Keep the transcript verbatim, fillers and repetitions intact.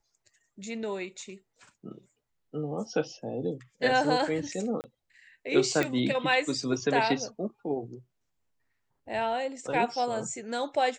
de noite. Nossa, sério? Essa uhum. eu não conhecia, não. Ixi, eu sabia que, que, eu mais tipo, se você mexesse com fogo. É, eles ficavam falando assim, não pode